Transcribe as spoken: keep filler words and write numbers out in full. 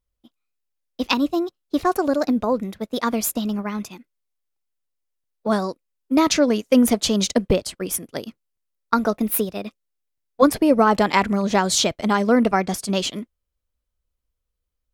If anything, he felt a little emboldened with the others standing around him. Well, naturally, things have changed a bit recently, Uncle conceded. Once we arrived on Admiral Zhao's ship and I learned of our destination,